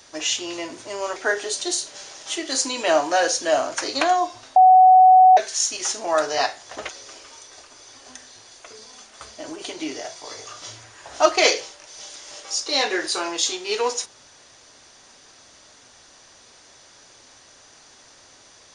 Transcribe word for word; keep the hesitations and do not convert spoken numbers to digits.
machine and, and want to purchase, just shoot us an email and let us know and say, you know, I'd like to see some more of that. And we can do that for you. Okay, standard sewing machine needles.